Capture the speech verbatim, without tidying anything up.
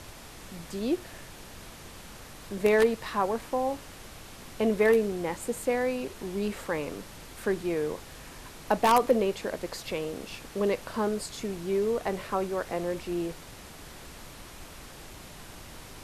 deep, very powerful, and very necessary reframe for you about the nature of exchange when it comes to you and how your energy